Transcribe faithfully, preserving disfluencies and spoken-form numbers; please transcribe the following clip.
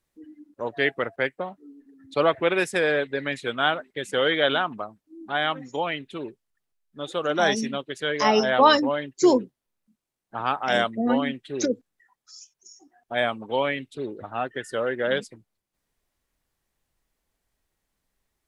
Ok, perfecto. Solo acuérdese de, de mencionar que se oiga el amba. I am going to. No solo el I, I sino que se oiga I, I am going, going to. to. Ajá, I, I am going, going to. to. I am going to. Ajá, que se oiga eso.